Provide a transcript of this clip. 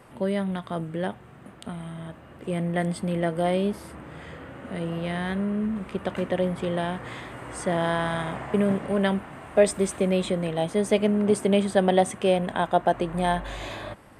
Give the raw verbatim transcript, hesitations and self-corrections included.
ko yung naka-black. At yan lens nila guys. Ayan, kita-kita rin sila sa pinunang first destination nila. So second destination sa Malasken, uh, kapatid niya